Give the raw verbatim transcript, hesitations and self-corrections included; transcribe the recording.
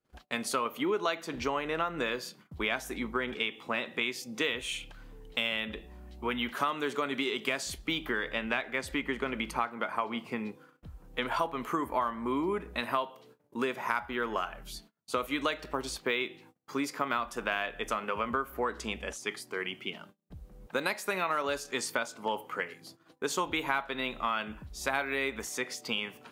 And so if you would like to join in on this, we ask that you bring a plant-based dish, and when you come, there's going to be a guest speaker, and that guest speaker is going to be talking about how we can help improve our mood and help live happier lives. So if you'd like to participate, please come out to that. It's on November fourteenth at six thirty p m The next thing on our list is Festival of Praise. This will be happening on Saturday the sixteenth